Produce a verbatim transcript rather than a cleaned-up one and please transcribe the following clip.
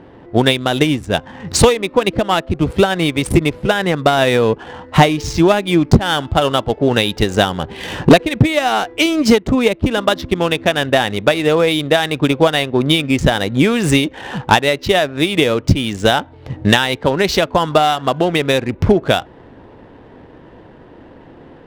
unaimaliza. So imekuwa ni kama kitu fulani hivi, scene fulani ambayo haishiwagi utamu pale unapokuwa unaitazama. Lakini pia nje tu ya kila ambacho kimeonekana ndani, by the way ndani kulikuwa na engo nyingi sana. Juzi aliachia video teaser na ikaonesha kwamba mabomu yameripuka